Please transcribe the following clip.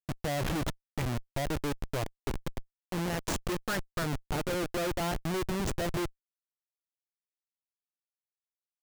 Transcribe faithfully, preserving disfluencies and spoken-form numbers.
that he's incredibly destructive. And that's different from other robot movies that we've